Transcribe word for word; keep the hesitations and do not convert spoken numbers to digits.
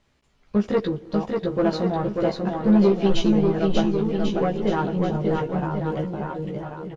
Oltretutto, Oltretutto dopo la sua morte, alcuni dei edifici vennero abbandonati o alterati in modo irreparabile.